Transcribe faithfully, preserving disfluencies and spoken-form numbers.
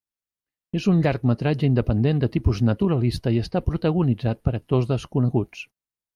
És un llargmetratge independent de tipus naturalista i està protagonitzat per actors desconeguts.